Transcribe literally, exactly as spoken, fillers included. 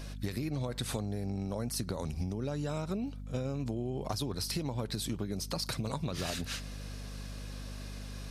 Wir reden heute von den neunziger und Nuller Jahren, äh, wo, achso, das Thema heute ist übrigens, das kann man auch mal sagen,